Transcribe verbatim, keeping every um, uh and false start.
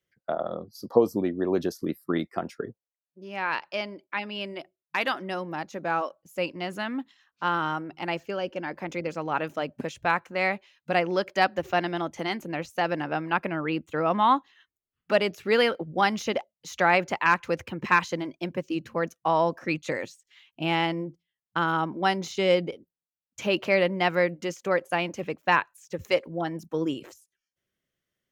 uh, supposedly religiously free country. Yeah. And I mean, I don't know much about Satanism. Um, and I feel like in our country, there's a lot of like pushback there. But I looked up the fundamental tenets, and there's seven of them. I'm not going to read through them all. But it's really, one should strive to act with compassion and empathy towards all creatures. And um, one should take care to never distort scientific facts to fit one's beliefs.